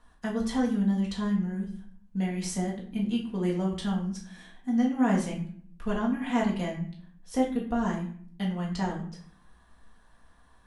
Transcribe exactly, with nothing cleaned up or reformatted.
"I will tell you another time, Ruth," Mary said in equally low tones, and then rising, put on her hat again, said good-bye, and went out.